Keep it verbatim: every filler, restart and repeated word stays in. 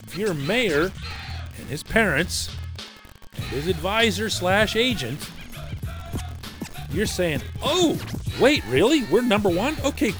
If you're mayor and his parents and his advisor slash agent, you're saying, oh, wait, really? We're number one? Okay,